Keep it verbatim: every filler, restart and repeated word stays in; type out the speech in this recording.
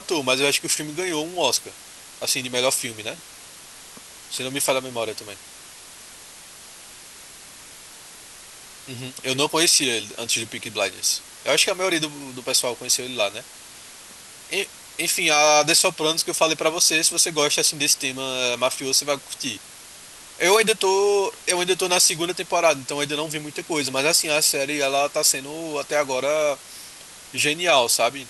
ator, mas eu acho que o filme ganhou um Oscar, assim, de melhor filme, né? Se não me falha a memória também. Uhum. Eu não conhecia ele antes do Peaky Blinders. Eu acho que a maioria do, do pessoal conheceu ele lá, né? En- Enfim, a The Sopranos que eu falei pra você, se você gosta assim desse tema eh, mafioso, você vai curtir. Eu ainda tô, eu ainda tô na segunda temporada, então ainda não vi muita coisa, mas assim, a série ela tá sendo até agora genial, sabe?